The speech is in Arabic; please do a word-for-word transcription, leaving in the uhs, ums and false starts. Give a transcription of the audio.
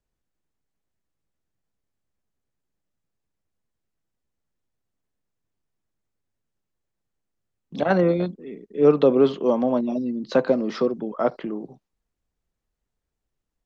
يعني يرضى برزقه عموما، يعني من سكن وشرب وأكل و...